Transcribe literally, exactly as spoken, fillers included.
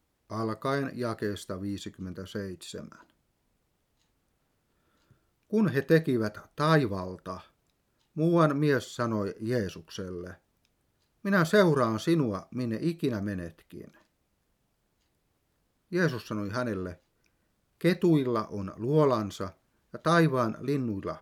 alkaen jakeesta viisikymmentäseitsemän. Kun he tekivät taivalta, muuan mies sanoi Jeesukselle, minä seuraan sinua, minne ikinä menetkin. Jeesus sanoi hänelle, ketuilla on luolansa ja taivaan linnuilla